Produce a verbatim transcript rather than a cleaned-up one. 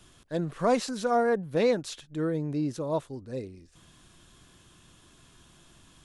and prices are advanced during these awful days.